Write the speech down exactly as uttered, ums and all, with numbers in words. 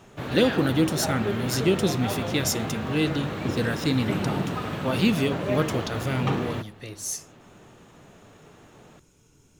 Leo kuna joto sana, nyuzi joto zimefikia sentigredi thelathini na tatu. Kwa hivyo watu watavaa nguo nyepesi.